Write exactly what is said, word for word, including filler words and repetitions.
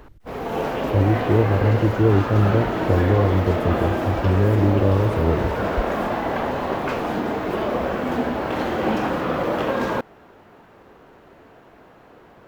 Soluzio garrantzitsua izan da taldea agintetzeko, jendea libreago zegoela.